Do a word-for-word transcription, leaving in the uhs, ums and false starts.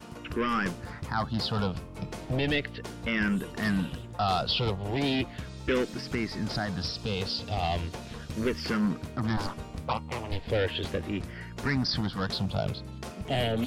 describe how he sort of mimicked and and uh, sort of rebuilt the space inside the space um, with some of his flourishes that he brings to his work sometimes. Um,